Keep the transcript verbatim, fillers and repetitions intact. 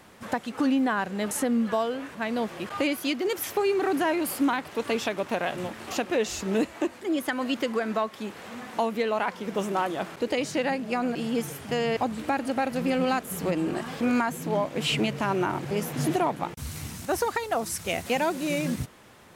Taki kulinarny symbol Hajnówki. To jest jedyny w swoim rodzaju smak tutejszego terenu. Przepyszny, niesamowity, głęboki, o wielorakich doznaniach. Tutejszy region jest od bardzo, bardzo wielu lat słynny. Masło, śmietana jest zdrowa. To są hajnowskie pierogi.